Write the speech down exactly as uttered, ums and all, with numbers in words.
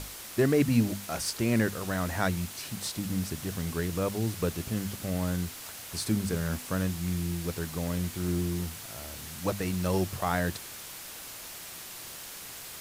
there may be a standard around how you teach students at different grade levels, but depends upon the students that are in front of you, what they're going through, uh, what they know prior to.